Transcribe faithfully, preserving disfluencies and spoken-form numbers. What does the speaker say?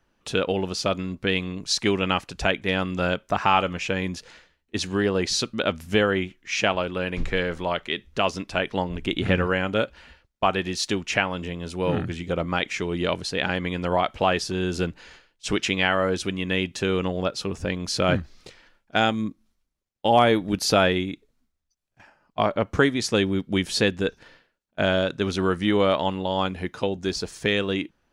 to all of a sudden being skilled enough to take down the, the harder machines is really a very shallow learning curve. Like, it doesn't take long to get your head mm. around it, but it is still challenging as well, because mm. you've got to make sure you're obviously aiming in the right places and switching arrows when you need to and all that sort of thing. So mm. um, I would say, I, uh, previously we, we've said that uh, there was a reviewer online who called this a fairly